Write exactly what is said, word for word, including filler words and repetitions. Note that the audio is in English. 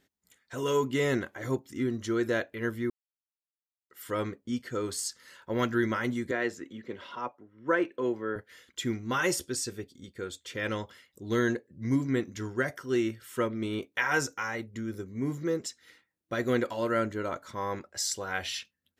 Hello again. I hope that you enjoyed that interview from Ecos. I wanted to remind you guys that you can hop right over to my specific Ecos channel, learn movement directly from me as I do the movement by going to allaroundjoe.com slash